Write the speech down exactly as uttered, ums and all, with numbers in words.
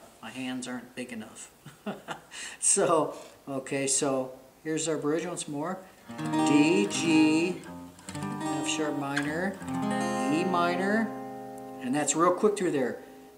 My hands aren't big enough. So, okay, so here's our bridge once more. D, G, F sharp minor, E minor, and that's real quick through there.